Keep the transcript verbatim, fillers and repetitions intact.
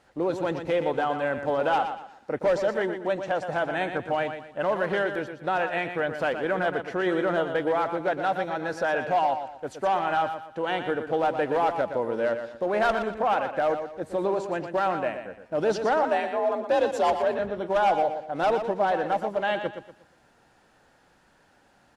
Lewis winch cable down there and pull it up. But of course, every winch has to have an anchor point, and over here, there's not an anchor in sight. We don't have a tree, we don't have a big rock, we've got nothing on this side at all that's strong enough to anchor to pull that big rock up over there. But we have a new product out, it's the Lewis winch ground anchor. Now this ground anchor will embed itself right into the gravel, and that'll provide enough of an anchor